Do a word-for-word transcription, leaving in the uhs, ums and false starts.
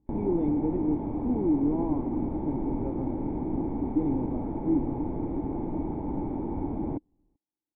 feeling that it was truly wrong in central government at the beginning of our freedom.